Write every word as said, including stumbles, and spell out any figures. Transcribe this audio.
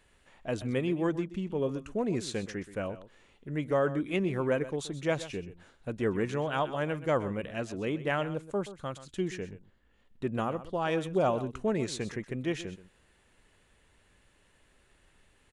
as many worthy people of the twentieth century felt in regard to any heretical suggestion that the original outline of government as laid down in the first Constitution did not apply as well to twentieth century conditions